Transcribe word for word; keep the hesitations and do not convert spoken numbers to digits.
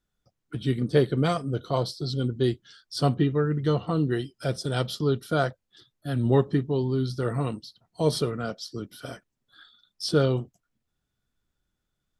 but you can take them out and the cost is going to be, some people are going to go hungry. That's an absolute fact. And more people lose their homes. Also an absolute fact. So